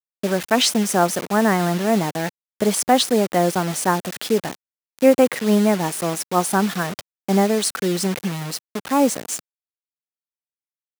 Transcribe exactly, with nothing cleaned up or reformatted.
They refresh themselves at one island or another, but especially at those on the south of Cuba. Here they careen their vessels, while some hunt, and others cruise in canoes for prizes.